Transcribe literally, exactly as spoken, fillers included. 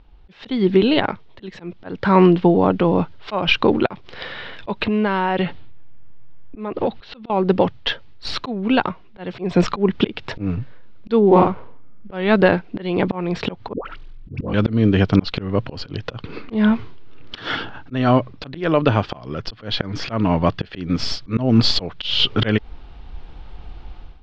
frivilliga, till exempel tandvård och förskola. Och när man också valde bort skola, där det finns en skolplikt, mm. då började det ringa varningsklockor. Ja, det myndigheterna skruva på sig lite. Ja. När jag tar del av det här fallet så får jag känslan av att det finns någon sorts religion